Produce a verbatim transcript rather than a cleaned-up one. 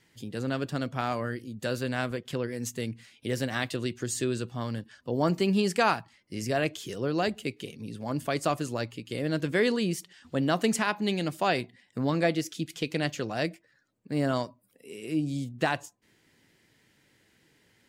He doesn't have a ton of power. He doesn't have a killer instinct. He doesn't actively pursue his opponent. But one thing he's got, he's got a killer leg kick game. He's won fights off his leg kick game. And at the very least, when nothing's happening in a fight and one guy just keeps kicking at your leg, you know, that's